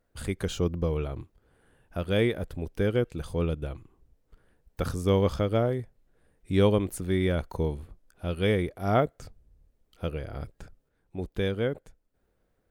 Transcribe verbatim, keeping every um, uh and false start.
הכי קשות בעולם. הרי את מותרת לכל אדם. תחזור אחריי, יורם צבי יעקב. הרי את, הרי את, מותרת